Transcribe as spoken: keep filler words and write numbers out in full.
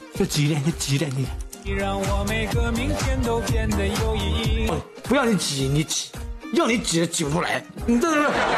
就挤一点，就挤一点，你。你让我每个明天都变得有意义。不要你挤，你挤，要你挤挤不出来。你这是。